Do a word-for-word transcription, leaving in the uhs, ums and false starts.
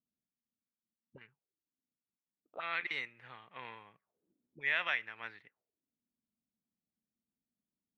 ありえんな、うん。もうやばいな、マジで。